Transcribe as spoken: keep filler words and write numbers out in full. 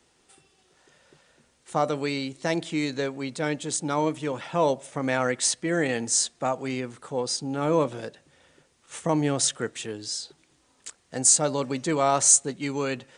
Father, we thank you that we don't just know of your help from our experience, but we, of course, know of it from your scriptures. And so, Lord, we do ask that you would